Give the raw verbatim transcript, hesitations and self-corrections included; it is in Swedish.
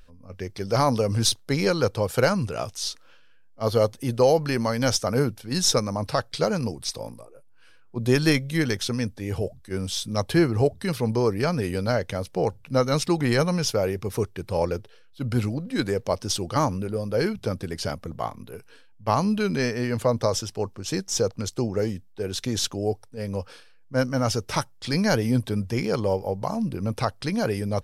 artikel. Det handlar om hur spelet har förändrats. Alltså att idag blir man ju nästan utvisad när man tacklar en motståndare. Och det ligger ju liksom inte i hockeyns natur. Hockeyn från början är ju en närkampssport. När den slog igenom i Sverige på fyrtiotalet så berodde ju det på att det såg annorlunda ut än till exempel bandy. Bandyn är ju en fantastisk sport på sitt sätt med stora ytor, skridskoåkning och men, men alltså tacklingar är ju inte en del av, av bandy, men tacklingar är ju naturligt.